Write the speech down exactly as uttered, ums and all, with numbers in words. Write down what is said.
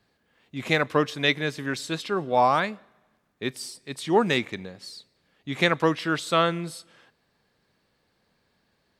You can't approach the nakedness of your sister. Why? It's, it's your nakedness. You can't approach your son's